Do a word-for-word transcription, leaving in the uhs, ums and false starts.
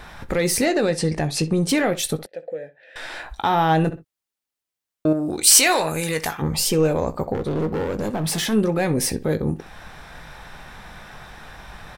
происследовать или там сегментировать что-то такое. А у сео или там C-левела какого-то другого, да, там совершенно другая мысль, поэтому...